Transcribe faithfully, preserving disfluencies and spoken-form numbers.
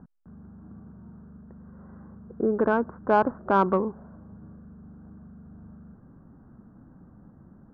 играть в star stable